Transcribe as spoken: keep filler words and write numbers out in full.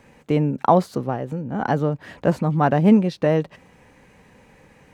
den auszuweisen, ne? Also das nochmal dahingestellt.